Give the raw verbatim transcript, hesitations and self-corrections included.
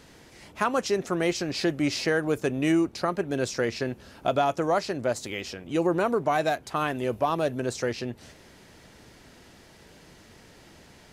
How much information should be shared with the new Trump administration about the Russia investigation? You'll remember by that time the Obama administration